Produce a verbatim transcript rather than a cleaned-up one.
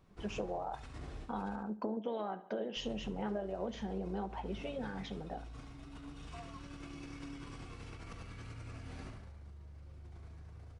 就是我，啊、呃，工作都是什么样的流程，有没有培训啊什么的。